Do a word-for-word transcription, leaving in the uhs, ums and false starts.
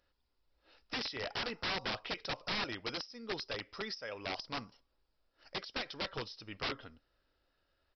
This year, Alibaba kicked off early with a Singles Day pre-sale last month. Expect records to be broken.